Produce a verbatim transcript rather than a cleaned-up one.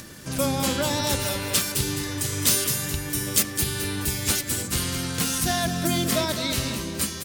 Forever. Separate body.